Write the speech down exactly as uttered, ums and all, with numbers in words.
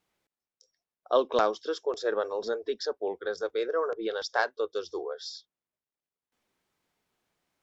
Al claustre es conserven els antics sepulcres de pedra on havien estat totes dues.